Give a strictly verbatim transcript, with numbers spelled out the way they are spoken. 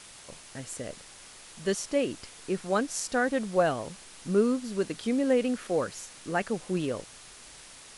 I said. The state, if once started well, moves with accumulating force, like a wheel.